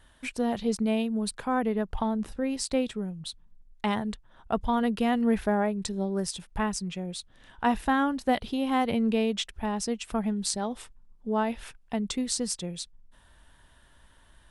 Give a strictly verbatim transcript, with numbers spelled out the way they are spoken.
that his name was carded upon three staterooms, and, upon again referring to the list of passengers, I found that he had engaged passage for himself, wife, and two sisters.